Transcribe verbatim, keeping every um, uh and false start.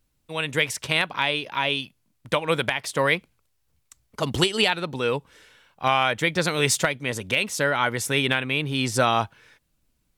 One in Drake's camp. I, I don't know the backstory. Completely out of the blue. Uh, Drake doesn't really strike me as a gangster, obviously. You know what I mean? He's uh,